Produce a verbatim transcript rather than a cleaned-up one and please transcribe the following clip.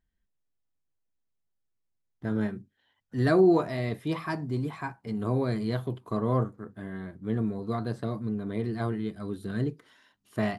تمام. لو آه، في حد ليه حق ان هو ياخد قرار آه، من الموضوع ده، سواء من جماهير الاهلي او الزمالك،